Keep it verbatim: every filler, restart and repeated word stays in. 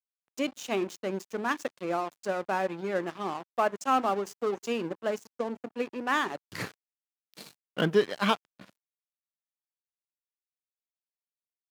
did change things dramatically after about a year and a half. By the time I was fourteen, the place had gone completely mad. And did, how,